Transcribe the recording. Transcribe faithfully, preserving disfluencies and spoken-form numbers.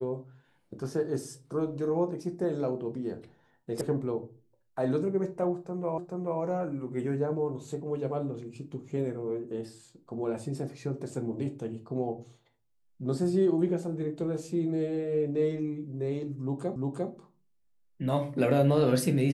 Entonces, es, Ro- Yo Robot existe en la utopía. Por ejemplo, el otro que me está gustando, gustando ahora, lo que yo llamo, no sé cómo llamarlo, si existe un género, es como la ciencia ficción tercermundista, que es como, no sé si ubicas al director de cine Neil, Neil Blomkamp, Blomkamp. No, la verdad no, a ver si me